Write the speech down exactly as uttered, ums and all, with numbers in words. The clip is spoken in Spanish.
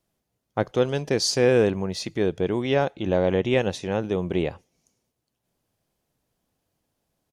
Actualmente es sede del municipio de Perugia y la Galería Nacional de Umbría.